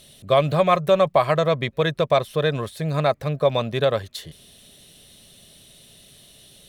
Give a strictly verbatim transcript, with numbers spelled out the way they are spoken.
ଗନ୍ଧମାର୍ଦ୍ଦନ ପାହାଡ଼ର ବିପରୀତ ପାର୍ଶ୍ୱରେ ନୃସିଂହନାଥଙ୍କ ମନ୍ଦିର ରହିଛି ।